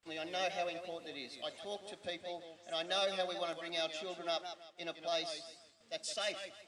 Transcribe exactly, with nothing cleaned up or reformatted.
I know how important it is. I talk to people and I know how we want to bring our children up in a place that's safe.